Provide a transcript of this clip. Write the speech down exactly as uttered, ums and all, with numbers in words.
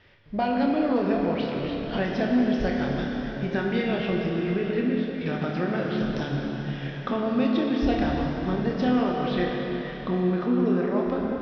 Válgame los de apóstoles, al echarme en esta cama, y también a las once mil vírgenes y a la patrona de Santana. Como me echo en esta cama, me han de echar a la dosera, como me cubro de ropa,